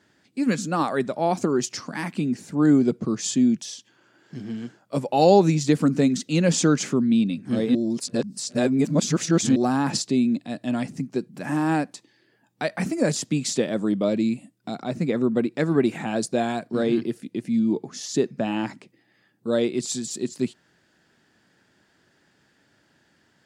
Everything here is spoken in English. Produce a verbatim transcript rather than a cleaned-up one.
even if it's not, right, the author is tracking through the pursuits mm-hmm. of all these different things in a search for meaning, right? Mm-hmm. Lasting, and I think that that, I, I think that speaks to everybody. I think everybody everybody has that, right? Mm-hmm. If if you sit back, right, it's just, it's the